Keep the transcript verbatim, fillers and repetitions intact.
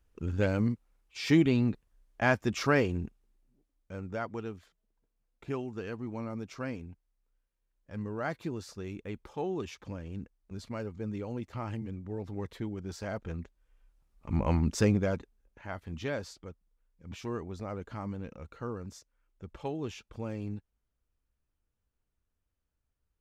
them shooting at the train, and that would have killed everyone on the train. And miraculously, a Polish plane, this might have been the only time in World War Two where this happened. I'm, I'm saying that half in jest, but I'm sure it was not a common occurrence. The Polish plane